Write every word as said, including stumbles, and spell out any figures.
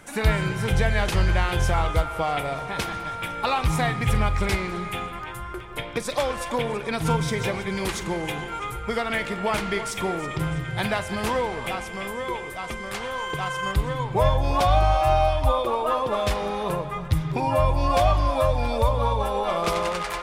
Still in, this is Johnny Osborne, the dancehall godfather. Alongside Bitty McLean. It's the old school in association with the new school. We're gonna make it one big school. And that's my rule. That's my rule. That's my rule. That's my rule. Whoa, whoa, whoa, whoa, whoa, whoa. Whoa, whoa, whoa, whoa, whoa, whoa.